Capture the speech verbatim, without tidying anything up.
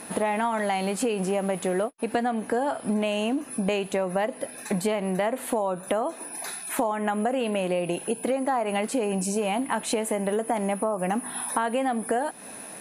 അത്രയാണ് ഓൺലൈനിൽ ചേഞ്ച് ചെയ്യാൻ പറ്റുള്ളൂ. ഇപ്പം നമുക്ക് name, date of birth, gender, photo, phone number, email I D ഇത്രയും കാര്യങ്ങൾ ചേഞ്ച് ചെയ്യാൻ അക്ഷയ സെൻറ്ററിൽ തന്നെ പോകണം. ആകെ നമുക്ക്